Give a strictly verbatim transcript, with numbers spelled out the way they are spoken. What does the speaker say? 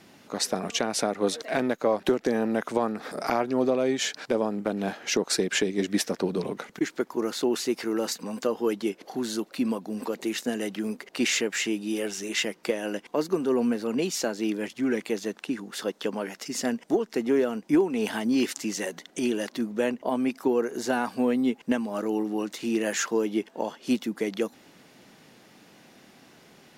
aztán a császárhoz. Ennek a történelemnek van árnyoldala is, de van benne sok szépség és biztató dolog. Püspök úr a szószékről azt mondta, hogy húzzuk ki magunkat, és ne legyünk kisebbségi érzésekkel. Azt gondolom, ez a négyszáz éves gyülekezet kihúzhatja magát, hiszen volt egy olyan jó néhány évtized életükben, amikor Záhony nem arról volt híres, hogy a hitüket gyakorlatilag